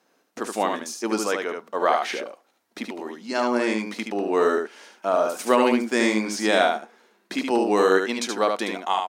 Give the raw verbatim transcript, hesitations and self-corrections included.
performance. It was like a, a rock show. People were yelling. People were uh, throwing things. Yeah. People were interrupting